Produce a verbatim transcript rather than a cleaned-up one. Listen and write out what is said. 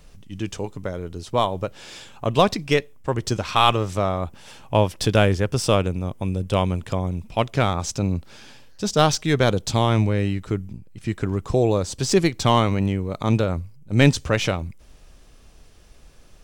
you do talk about it as well. But I'd like to get probably to the heart of uh, of today's episode in the, on the Diamond Kind podcast, and just ask you about a time where you could, if you could recall a specific time when you were under immense pressure